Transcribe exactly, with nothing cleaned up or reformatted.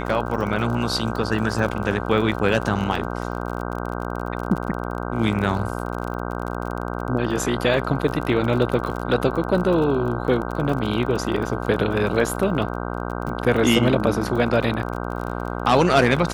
dedicado por lo menos unos cinco o seis meses a aprender el juego y juega tan mal. Uy, no. No, yo sí, ya competitivo no lo toco. Lo toco cuando juego con amigos y eso, pero de resto no. De resto y... me la paso jugando arena. Ah, bueno, arena es bastante